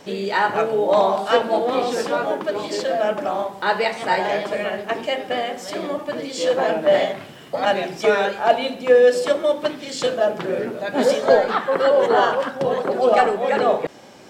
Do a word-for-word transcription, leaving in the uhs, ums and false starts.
Et à Rouen, sur mon petit cheval, mon petit cheval blanc, à Versailles, à Quimper, sur mon petit cheval vert, à l'île-Dieu, à l'île-Dieu, sur mon petit cheval bleu, nous irons au galop, galop.